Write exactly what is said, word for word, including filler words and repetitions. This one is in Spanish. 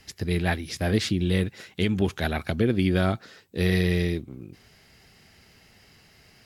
La lista de Schindler, En busca del arca perdida, eh,